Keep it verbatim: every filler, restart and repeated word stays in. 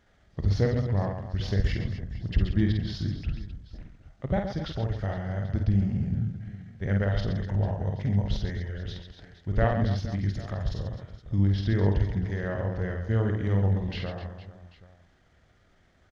for the seven o'clock reception, which was business suit. About six forty-five, the dean, the ambassador Nicaragua, came upstairs without Missus Diaz da Costa, who is still taking care of their very ill little child.